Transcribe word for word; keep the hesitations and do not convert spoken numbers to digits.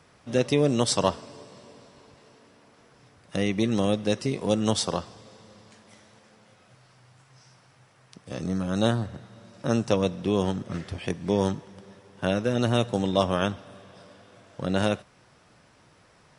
والنصرة، أي بالمودة والنصرة، يعني معناه أن تودوهم أن تحبوهم، هذا نهاكم الله عنه ونهاكم